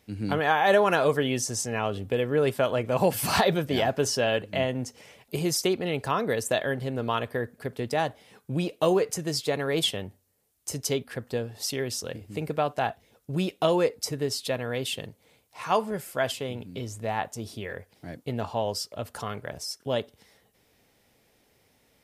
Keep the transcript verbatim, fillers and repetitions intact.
Mm-hmm. I mean, I don't want to overuse this analogy, but it really felt like the whole vibe of the yeah. episode. Mm-hmm. And his statement in Congress that earned him the moniker Crypto Dad, we owe it to this generation to take crypto seriously. Mm-hmm. Think about that. We owe it to this generation. How refreshing mm-hmm. is that to hear right. in the halls of Congress? Like,